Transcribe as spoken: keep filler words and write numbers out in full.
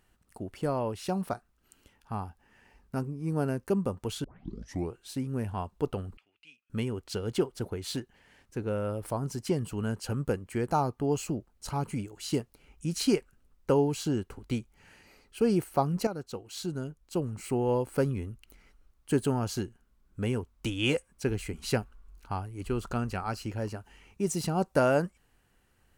股票相反啊。那另外呢，根本不是说是因为哈、啊、不懂土地没有折旧这回事。这个房子建筑呢，成本绝大多数差距有限，一切都是土地，所以房价的走势呢众说纷纭。最重要的是没有跌这个选项啊，也就是刚刚讲阿奇开始讲，一直想要等，